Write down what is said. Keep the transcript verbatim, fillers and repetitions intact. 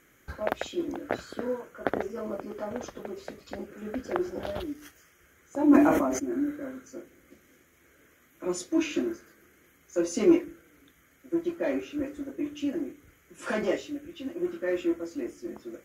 общения. Все как-то сделано для того, чтобы все-таки не полюбить, а возненавидеть. Самое опасное, мне кажется, распущенность со всеми вытекающими отсюда причинами, входящими причинами и вытекающими последствиями отсюда.